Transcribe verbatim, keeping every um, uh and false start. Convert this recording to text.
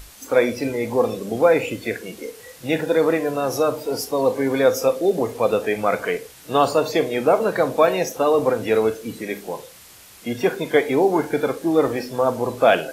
Строительные горнодобывающие техники. Некоторое время назад стала появляться обувь под этой маркой, ну а совсем недавно компания стала брендировать и телефон. И техника, и обувь Caterpillar весьма брутальны.